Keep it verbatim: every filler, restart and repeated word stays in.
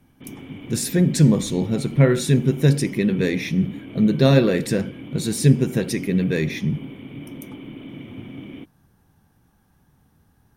The sphincter muscle has a parasympathetic innervation and the dilator has a sympathetic innervation.